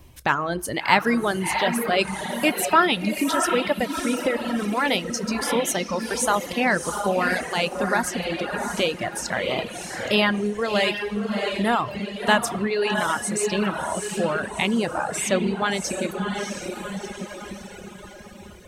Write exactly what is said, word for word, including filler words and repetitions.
balance, and everyone's just like, it's fine, you can just wake up at three thirty in the morning to do SoulCycle for self-care before like the rest of the day gets started. And we were like, no, that's really not sustainable for any of us. So we wanted to give